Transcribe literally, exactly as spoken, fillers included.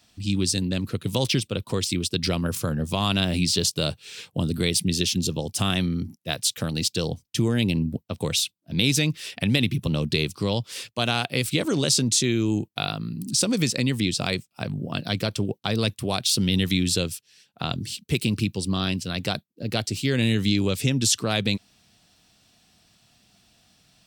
He was in Them Crooked Vultures, but of course he was the drummer for Nirvana. He's just the one of the greatest musicians of all time that's currently still touring and, of course, amazing. And many people know Dave Grohl. But uh, if you ever listen to um, some of his interviews, I've I've I got to I like to watch some interviews of um, picking people's minds, and I got I got to hear an interview of him describing